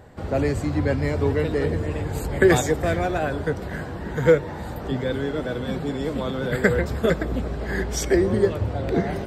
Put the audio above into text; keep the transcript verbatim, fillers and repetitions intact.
चल एसी जी बैठने हैं दो घंटे पाकिस्तान वाला हाल कि गर्मी में घर में एसी नहीं है, मॉल में जाके बैठ सही नहीं है।